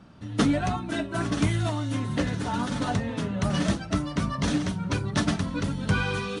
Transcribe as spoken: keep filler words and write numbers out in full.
Y el hombre tranquilo ni se tambaleó.